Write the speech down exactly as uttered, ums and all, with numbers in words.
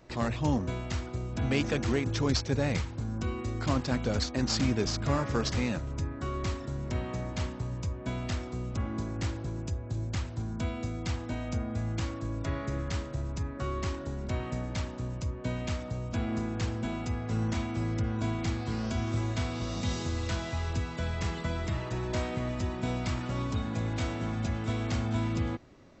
Car Home. Make a great choice today. Contact us and see this car firsthand.